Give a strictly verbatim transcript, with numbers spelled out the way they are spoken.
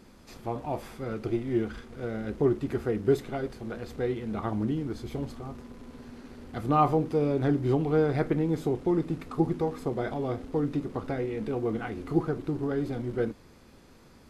vanaf uh, drie uur uh, het politieke café Buskruid van de S P in de Harmonie in de Stationsstraat. En vanavond uh, een hele bijzondere happening, een soort politieke kroegentocht waarbij alle politieke partijen in Tilburg een eigen kroeg hebben toegewezen. En u bent